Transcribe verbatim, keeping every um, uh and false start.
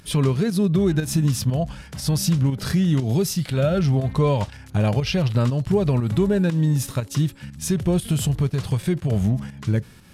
sur le réseau d'eau et d'assainissement, sensible au tri et au recyclage ou encore à la recherche d'un emploi dans le domaine administratif. Ces postes sont peut-être faits pour vous. La